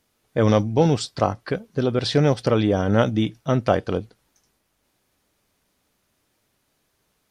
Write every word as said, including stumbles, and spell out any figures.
È una bonus track della versione australiana di "Untitled".